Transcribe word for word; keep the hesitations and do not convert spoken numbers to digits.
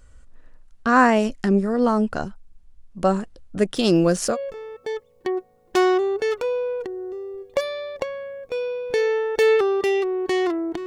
I am your Lanka, but the king was so...